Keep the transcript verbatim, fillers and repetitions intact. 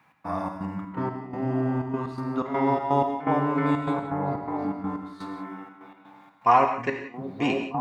Sanctus Dominus. Parte B.